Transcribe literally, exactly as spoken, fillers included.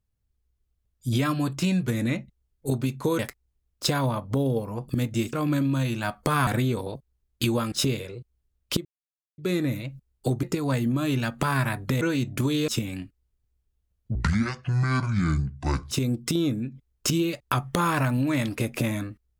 Yamo tin bene obi kodi cawa aboro me diec rome mail apar aryo i wang cel ki bene obite wa i mail apar adek i dwe ceng. Diek me rieny pa ceng tin tye apar ang'wen keken.